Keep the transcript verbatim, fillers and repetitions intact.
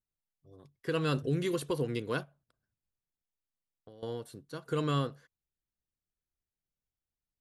어, 그러면 옮기고 싶어서 옮긴 거야? 어, 진짜? 그러면